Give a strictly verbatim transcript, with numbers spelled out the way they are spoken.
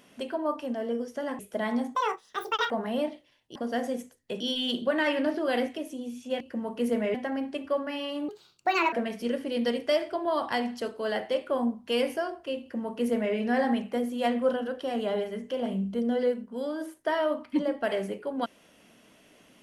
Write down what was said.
de como que no le gusta las extrañas para comer y cosas. est- Y bueno, hay unos lugares que sí, sí, como que se me directamente comen. Bueno, a lo que me estoy refiriendo ahorita es como al chocolate con queso, que como que se me vino a la mente así algo raro que hay a veces que la gente no le gusta o que le parece como